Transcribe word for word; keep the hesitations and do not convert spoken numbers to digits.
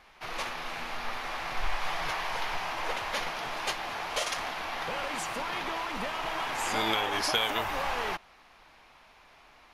ninety-seven.